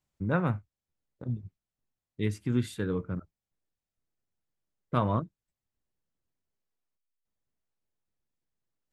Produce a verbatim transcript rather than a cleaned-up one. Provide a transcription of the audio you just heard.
Değil mi? Tabii. Eski Dışişleri Bakanı. Tamam.